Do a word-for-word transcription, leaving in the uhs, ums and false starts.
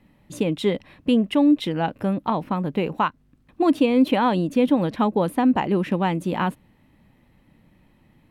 限制，并终止了跟澳方的对话。目前全澳已接种了超过三百六十万剂阿